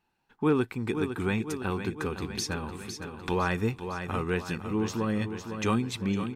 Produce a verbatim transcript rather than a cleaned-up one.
We're looking at We're the looking, great elder god himself. Blythe, our resident rules lawyer, joins me